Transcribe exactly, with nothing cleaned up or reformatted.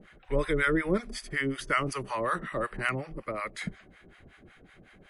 Welcome everyone to Sounds of Horror, our panel about